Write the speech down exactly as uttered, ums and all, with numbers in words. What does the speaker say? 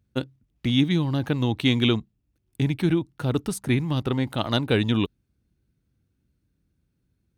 TV. ഓണാക്കാൻ നോക്കിയെങ്കിലും എനിക്ക് ഒരു കറുത്ത സ്ക്രീൻ മാത്രമേ കാണാൻ കഴിഞ്ഞുള്ളൂ.